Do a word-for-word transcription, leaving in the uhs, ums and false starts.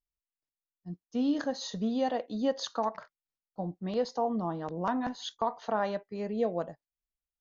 In tige swiere ierdskok komt meastal nei in lange skokfrije perioade.